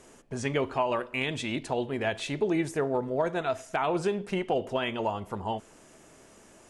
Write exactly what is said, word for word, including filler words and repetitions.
Bazingo caller Angie told me that she believes there were more than a thousand people playing along from home.